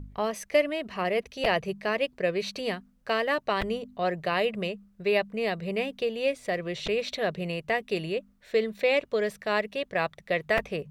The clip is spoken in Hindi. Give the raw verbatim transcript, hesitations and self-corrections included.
ऑस्कर में भारत की आधिकारिक प्रविष्टियाँ काला पानी और गाइड में वे अपने अभिनय के लिए सर्वश्रेष्ठ अभिनेता के लिए फिल्मफेयर पुरस्कार के प्राप्तकर्ता थे।